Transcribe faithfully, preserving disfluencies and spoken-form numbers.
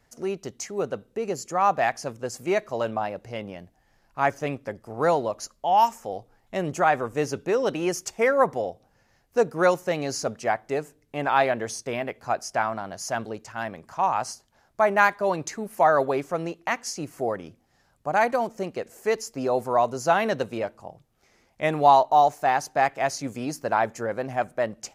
lead to two of the biggest drawbacks of this vehicle in my opinion. I think the grille looks awful and driver visibility is terrible. The grille thing is subjective, and I understand it cuts down on assembly time and cost by not going too far away from the X C forty, but I don't think it fits the overall design of the vehicle. And while all fastback S U Vs that I've driven have been